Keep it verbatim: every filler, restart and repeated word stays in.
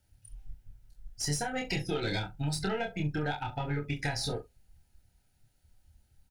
Se sabe que Zuloaga mostró la pintura a Pablo Picasso.